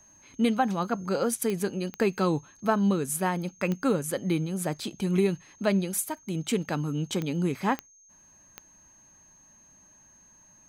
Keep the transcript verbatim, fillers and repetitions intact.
Nền văn hóa gặp gỡ xây dựng những cây cầu và mở ra những cánh cửa dẫn đến những giá trị thiêng liêng và những sắc tín truyền cảm hứng cho những người khác.